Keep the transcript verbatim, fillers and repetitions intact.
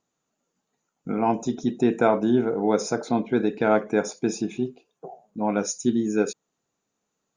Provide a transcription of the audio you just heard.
L'Antiquité tardive voit s'accentuer des caractères spécifiques, dont la stylisation.